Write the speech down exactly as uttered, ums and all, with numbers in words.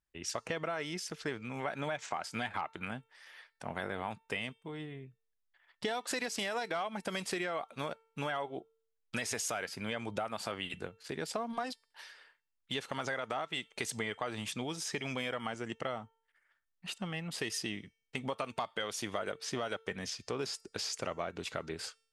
E só quebrar isso, eu falei, não vai, não é fácil, não é rápido, né? Então vai levar um tempo e. Que é algo que seria assim, é legal, mas também seria. Não, é- não é algo necessário, assim, não ia mudar a nossa vida. Seria só mais. Ia ficar mais agradável, e- porque esse banheiro quase a gente não usa, seria um banheiro a mais ali pra. Mas também não sei se. Tem que botar no papel se vale, a- se vale a pena esse, todo esse, esse trabalho, dor de cabeça.